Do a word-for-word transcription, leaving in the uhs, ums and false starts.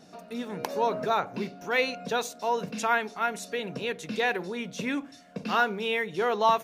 Even for God we pray just all the time. I'm spending here together with you. I'm here, your love